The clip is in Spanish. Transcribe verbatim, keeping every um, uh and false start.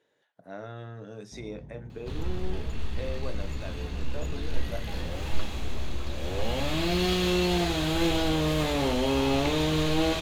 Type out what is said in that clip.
Ah, sí, en Perú, eh, bueno, claro, en Estados Unidos acá no.